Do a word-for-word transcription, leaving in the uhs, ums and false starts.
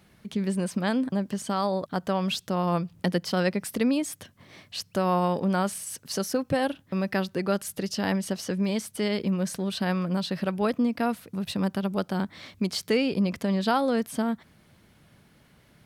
Бизнесмен написал о том, что этот человек экстремист, что у нас все супер, мы каждый год встречаемся все вместе, и мы слушаем наших работников. В общем, это работа мечты, и никто не жалуется.